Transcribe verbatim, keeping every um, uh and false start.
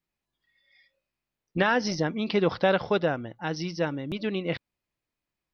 نه عزیزم، این که دختر خودمه. عزیزمه، میدونین